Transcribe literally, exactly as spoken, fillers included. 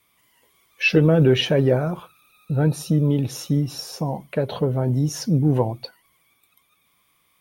Chemin de Chaillard, vingt-six mille six cent quatre-vingt-dix Bouvante